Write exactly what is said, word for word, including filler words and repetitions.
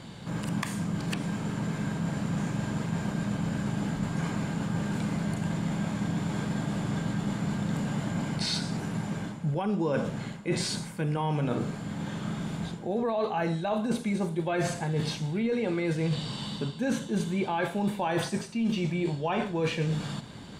One word, it's phenomenal. So overall, I love this piece of device and it's really amazing. So this is the iPhone five sixteen G B white version.